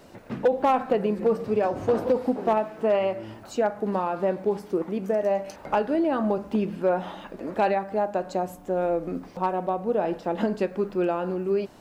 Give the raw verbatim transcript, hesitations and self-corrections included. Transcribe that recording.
O parte din posturi au fost ocupate și acum avem posturi libere. Al doilea motiv care a creat această harababură aici la începutul anului